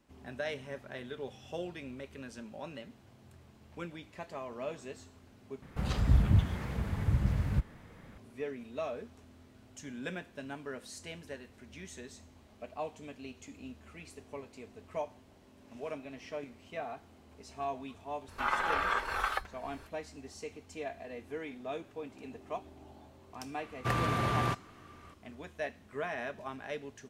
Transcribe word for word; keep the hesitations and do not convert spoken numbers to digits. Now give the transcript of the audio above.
and they have a little holding mechanism on them. When we cut our roses, we're very low to limit the number of stems that it produces, but ultimately to increase the quality of the crop. And what I'm going to show you here is how we harvest these stems. So I'm placing the secateurs at a very low point in the crop. I make a thin cut, and with that grab I'm able to